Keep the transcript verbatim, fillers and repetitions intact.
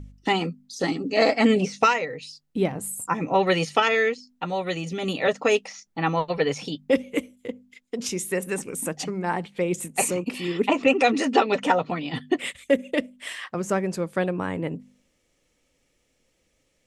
Same, same. And these fires. Yes. I'm over these fires. I'm over these mini earthquakes, and I'm over this heat. And she says this with such a mad face. It's so cute. I think I'm just done with California. I was talking to a friend of mine, and